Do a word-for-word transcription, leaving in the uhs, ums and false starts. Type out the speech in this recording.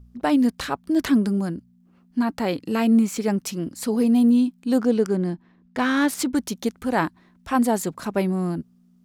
बायनो थाबनो थांदोंमोन, नाथाय लाइननि सिगांथिं सौहैनायनि लोगो लोगोनो गासिबो टिकेटफोरा फानजाजोबखाबायमोन।